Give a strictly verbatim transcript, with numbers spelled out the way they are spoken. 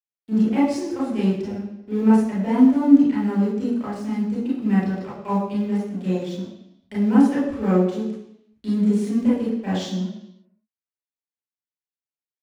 In the absence of data, we must abandon the analytic or scientific method of investigation and must approach it in the synthetic fashion.